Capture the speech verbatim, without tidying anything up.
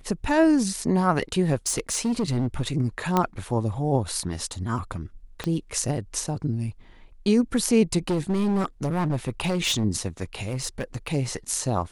"Suppose, now that you have succeeded in putting the cart before the horse, Mister Narkom," Cleek said suddenly, "you proceed to give me not the ramifications of the case, but the case itself.